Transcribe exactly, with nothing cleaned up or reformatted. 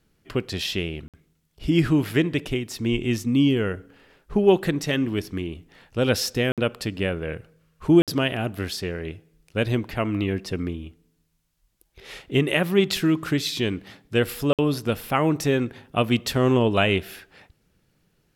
put to shame. He who vindicates me is near. Who will contend with me? Let us stand up together. Who is my adversary? Let him come near to me. In every true Christian, there flows the fountain of eternal life.